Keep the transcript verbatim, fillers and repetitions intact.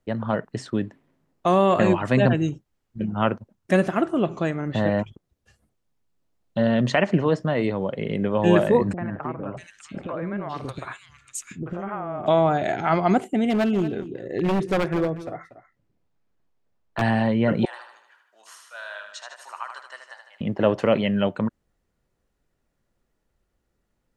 يا نهار اسود. اه كانوا ايوه حرفيا كام شفتها دي. النهارده؟ كانت عرض ولا قايمة انا مش آه فاكر. آه مش عارف اللي فوق اسمها ايه، هو إيه اللي هو اللي فوق كانت انفينيتي عارضة، ولا؟ قائما وعارضة صح. بصراحة اه عم- عامة يمين يامال ليه مستقبل حلو قوي بصراحة. آه يعني يعني وفي مش عارف، في العارضه الثالثه يعني انت لو ترى يعني لو كملت